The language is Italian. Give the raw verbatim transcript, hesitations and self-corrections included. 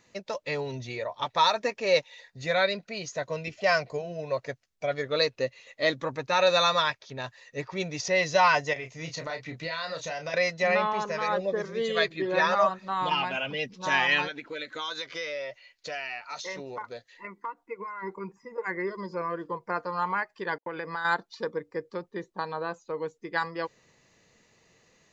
e un giro. A parte che girare in pista con di fianco uno che, tra virgolette, è il proprietario della macchina e quindi se esageri ti dice vai più piano, cioè andare a girare in No, pista e avere no, è uno che ti dice vai più terribile, piano, no, no, no, ma veramente, no, cioè, è ma una di quelle cose che, cioè, E infa- assurde. e infatti, guarda, considera che io mi sono ricomprata una macchina con le marce perché tutti stanno adesso con questi cambi